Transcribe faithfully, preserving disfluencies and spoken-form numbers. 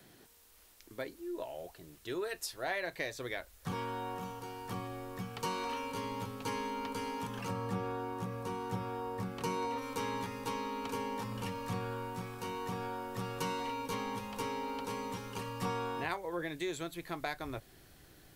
But you all can do it, right? Okay, so we got... Now what we're going to do is once we come back on the